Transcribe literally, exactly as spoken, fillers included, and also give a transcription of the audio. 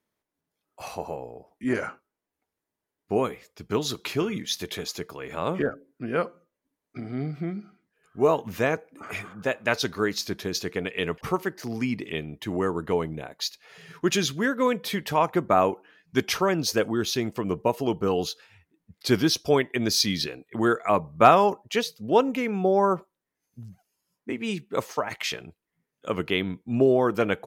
Oh. Yeah. Boy, the Bills will kill you statistically, huh? Yeah. Yep. Mm-hmm. Well, that that that's a great statistic and, and a perfect lead in to where we're going next, which is we're going to talk about the trends that we're seeing from the Buffalo Bills to this point in the season. We're about just one game more, maybe a fraction of a game more than a